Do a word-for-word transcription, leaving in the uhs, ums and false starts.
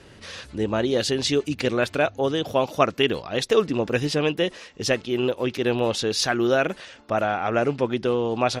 de María Asensio, Iker Lastra o de Juanjo Artero. A este último precisamente es a quien hoy queremos saludar para hablar un poquito más